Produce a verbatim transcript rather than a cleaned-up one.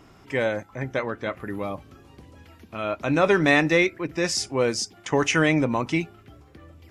uh, I think that worked out pretty well. Uh, another mandate with this was torturing the monkey.